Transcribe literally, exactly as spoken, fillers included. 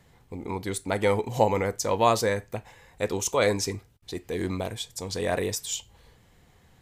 Mutta mut just mäkin olen huomannut, että se on vaan se, että et usko ensin, sitten ymmärrys, että se on se järjestys.